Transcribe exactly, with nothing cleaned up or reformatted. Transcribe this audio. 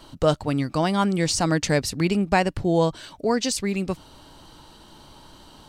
book when you're going on your summer trips, reading by the pool, or just reading before